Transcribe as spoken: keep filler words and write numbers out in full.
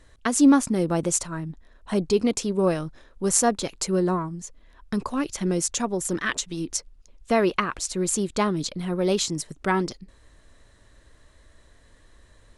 As you must know by this time, Her Dignity Royal was subject to alarms, and quite her most troublesome attribute, very apt to receive damage in her relations with Brandon.